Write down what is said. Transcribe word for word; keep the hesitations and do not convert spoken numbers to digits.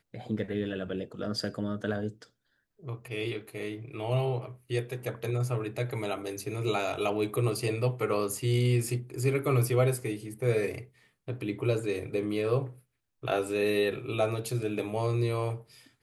Es increíble la película, no sé cómo no te la has visto. Ok, ok. No, fíjate que apenas ahorita que me la mencionas la, la voy conociendo, pero sí, sí, sí reconocí varias que dijiste de, de películas de, de miedo. Las de Las noches del demonio.